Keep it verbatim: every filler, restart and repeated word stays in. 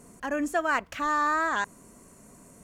อรุณสวัสดิ์ค่ะ